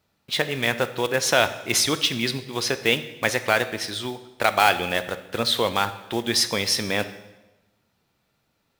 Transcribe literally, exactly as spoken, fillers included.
a gente alimenta todo essa, esse otimismo que você tem, mas é claro, é preciso trabalho, né, para transformar todo esse conhecimento